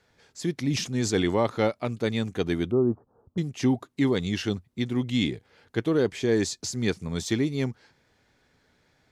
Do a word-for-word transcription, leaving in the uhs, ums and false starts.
Светличный, Заливаха, Антоненко-Давидович, Пинчук, Иванишин и другие, которые, общаясь с местным населением,